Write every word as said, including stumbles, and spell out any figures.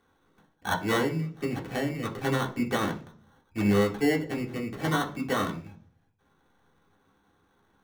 At Rome, things can or cannot be done. In your report, anything cannot be done.